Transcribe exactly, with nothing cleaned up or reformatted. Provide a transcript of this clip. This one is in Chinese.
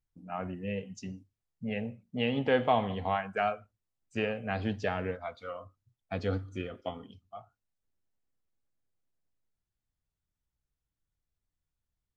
然后里面已经粘粘一堆爆米花，你只要直接拿去加热，它就它就直接有爆米花。